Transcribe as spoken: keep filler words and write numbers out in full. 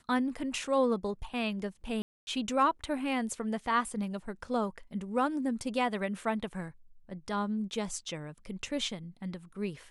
uncontrollable pang of pain. She dropped her hands from the fastening of her cloak and wrung them together in front of her, a dumb gesture of contrition and of grief.